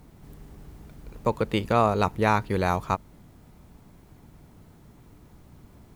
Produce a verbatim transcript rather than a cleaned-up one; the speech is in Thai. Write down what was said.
ปกติก็หลับยากอยู่แล้วครับ